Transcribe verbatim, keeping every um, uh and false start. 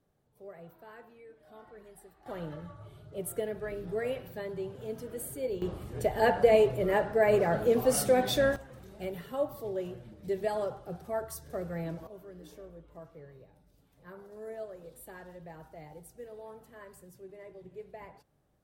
For a five-year comprehensive plan, it's going to bring grant funding into the city to update and upgrade our infrastructure and hopefully develop a parks program over in the Sherwood Park area. I'm really excited about that. It's been a long time since we've been able to give back